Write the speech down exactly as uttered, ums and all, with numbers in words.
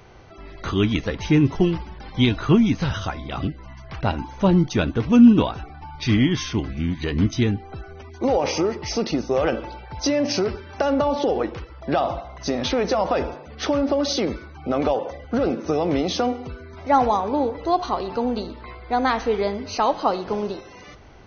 可以在天空，也可以在海洋，但翻卷的温暖只属于人间。落实主体责任，坚持担当作为，让减税降费、春风细雨能够润泽民生，让网路多跑一公里，让纳税人少跑一公里。